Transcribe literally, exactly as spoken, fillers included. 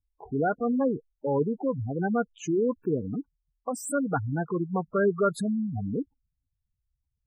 खुलापनलाई अरूको भावनामा चोट पुर्याउन असल बहानाको रूपमा प्रयोग गर्छन् भन्ने